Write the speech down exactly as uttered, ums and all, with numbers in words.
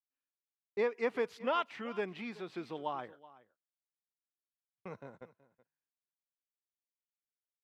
If, if it's if not it's true, not then true, Jesus then is a liar. Is a liar.